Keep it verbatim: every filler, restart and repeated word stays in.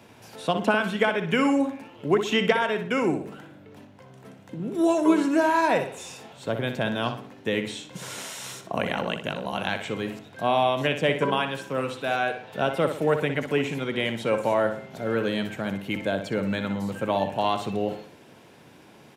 Sometimes you gotta do what you gotta do. What was that? Second and ten now. Diggs. Oh yeah, I like that a lot, actually. Uh, I'm gonna take the minus throw stat. That's our fourth incompletion of the game so far. I really am trying to keep that to a minimum if at all possible.